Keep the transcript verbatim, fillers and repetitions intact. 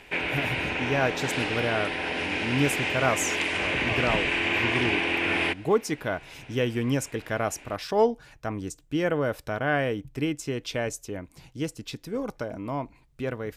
Я, честно говоря, несколько раз э, играл в игру Готика, я ее несколько раз прошел, там есть первая, вторая и третья части, есть и четвертая, но первая